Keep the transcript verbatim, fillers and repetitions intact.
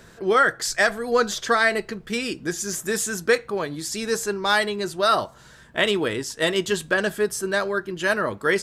It works. Everyone's trying to compete. This is this is Bitcoin. You see this in mining as well. Anyways, and it just benefits the network in general. Grayscale